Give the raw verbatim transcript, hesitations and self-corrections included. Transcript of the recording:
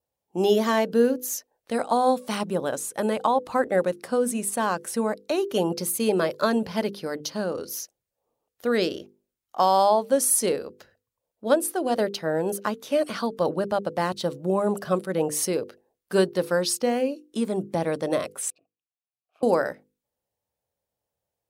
Knee-high boots? They're all fabulous, and they all partner with cozy socks who are aching to see my unpedicured toes. Three. All the soup. Once the weather turns, I can't help but whip up a batch of warm, comforting soup. Good the first day, even better the next. Four.